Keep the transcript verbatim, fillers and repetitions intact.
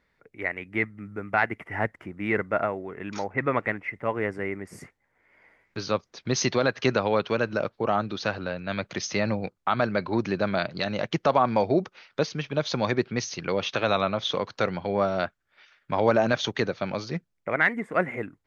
يعني جه من بعد اجتهاد كبير بقى، والموهبة ما كانتش طاغية زي ميسي. بالظبط، ميسي اتولد كده، هو اتولد لقى الكوره عنده سهله، انما كريستيانو عمل مجهود لده، ما يعني اكيد طبعا موهوب، بس مش بنفس موهبه ميسي اللي هو اشتغل على نفسه اكتر ما هو ما هو لقى نفسه كده، فاهم قصدي؟ طب انا عندي سؤال حلو.